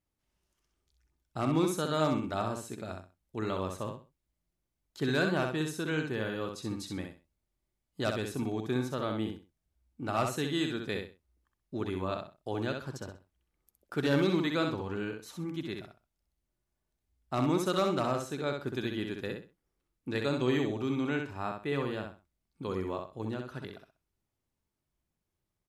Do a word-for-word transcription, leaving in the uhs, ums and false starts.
암몬 사람 나하스가 올라와서 길르앗 야베스를 대하여 진침해 야베스 모든 사람이 나하스에게 이르되 우리와 언약하자. 그리하면 우리가 너를 섬기리라. 암몬 사람 나하스가 그들에게 이르되 내가 너희 오른 눈을 다 빼어야 너희와 언약하리라.